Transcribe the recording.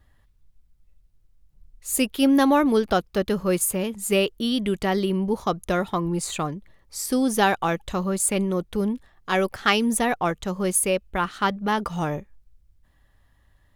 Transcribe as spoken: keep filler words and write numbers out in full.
ছিকিম নামৰ মূল তত্ত্বটো হৈছে যে ই দুটা লিম্বু শব্দৰ সংমিশ্ৰণ, চু যাৰ অৰ্থ হৈছে নতুন আৰু খাইম যাৰ অৰ্থ হৈছে প্ৰাসাদ বা ঘৰ।